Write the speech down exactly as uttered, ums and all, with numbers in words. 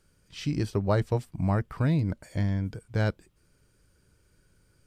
she is the wife of Mark Crane, and that